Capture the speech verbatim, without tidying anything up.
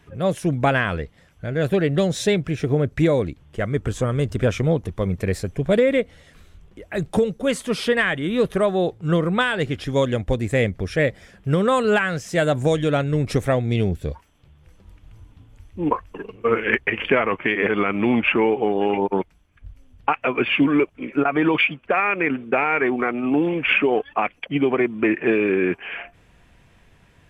non su un banale, un allenatore non semplice come Pioli, che a me personalmente piace molto e poi mi interessa il tuo parere. Con questo scenario io trovo normale che ci voglia un po' di tempo, cioè non ho l'ansia da voglio l'annuncio fra un minuto. Ma è chiaro che l'annuncio ah, sul, la velocità nel dare un annuncio a chi dovrebbe eh,